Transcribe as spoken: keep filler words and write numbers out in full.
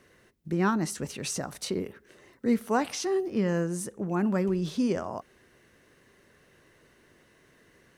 Be honest with yourself, too. Reflection is one way we heal.